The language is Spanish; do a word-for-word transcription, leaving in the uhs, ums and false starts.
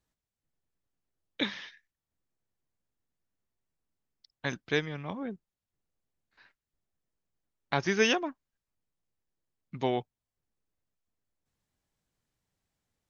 El premio Nobel. ¿Así se llama? Bo.